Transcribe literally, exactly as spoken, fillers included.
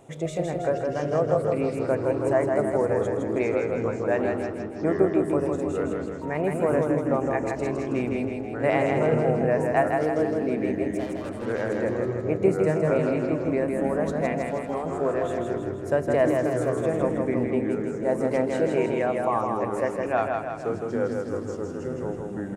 Station occurs when a lot of trees cut inside the forest to create valleys. Due to deforestation, many forests become extinct, leaving the animal homeless as well as living inside. It is done mainly to clear forest lands for non-forest uses, such as construction of buildings, residential area, farms, et cetera.